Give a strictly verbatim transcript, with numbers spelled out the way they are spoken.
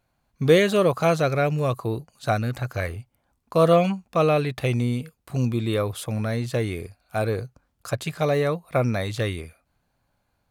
बे जर'खा जाग्रा मुवाखौ जानो थाखाय करम पलालिथायनि फुंबिलियाव संनाय जायो आरो खाथिखालायाव रान्नाय जायो।